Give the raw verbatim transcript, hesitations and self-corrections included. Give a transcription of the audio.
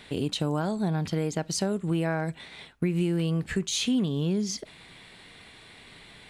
H O L, and on today's episode we are reviewing Puccini's